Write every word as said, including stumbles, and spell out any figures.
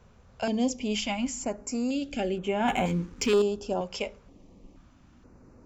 Ernest P. Shanks, Siti Khalijah, and Tay Teow Kiat.